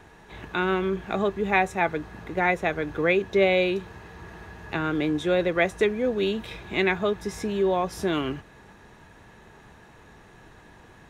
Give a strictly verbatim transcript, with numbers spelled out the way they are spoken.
Um, I hope you guys have a guys have a great day. Um, enjoy the rest of your week, and I hope to see you all soon.